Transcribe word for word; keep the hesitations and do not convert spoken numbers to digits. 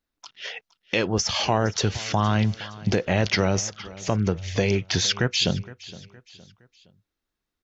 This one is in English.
It was hard to find the address from the vague description.